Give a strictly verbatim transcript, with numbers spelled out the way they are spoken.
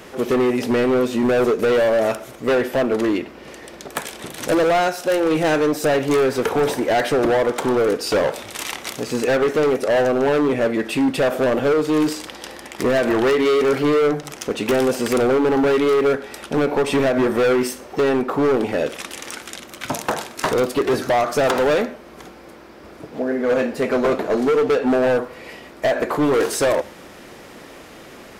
with any of these manuals, you know that they are uh, very fun to read. And the last thing we have inside here is, of course, the actual water cooler itself. This is everything. It's all in one. You have your two Teflon hoses. You have your radiator here, which again, this is an aluminum radiator. And of course, you have your very thin cooling head. So let's get this box out of the way. We're going to go ahead and take a look a little bit more at the cooler itself.